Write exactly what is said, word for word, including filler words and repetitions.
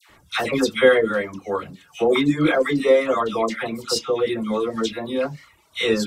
I think it's very, very important. What we do every day at our dog training facility in Northern Virginia is